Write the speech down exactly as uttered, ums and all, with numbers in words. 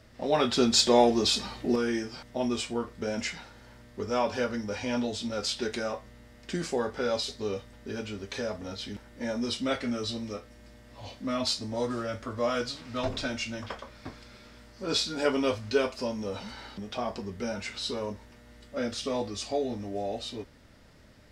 I wanted to install this lathe on this workbench without having the handles and that stick out too far past the, the edge of the cabinets. And this mechanism that mounts the motor and provides belt tensioning, this didn't have enough depth on the, on the top of the bench, so I installed this hole in the wall. So